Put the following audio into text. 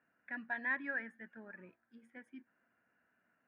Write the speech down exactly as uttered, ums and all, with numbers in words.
Campanario es de torre y se sitúa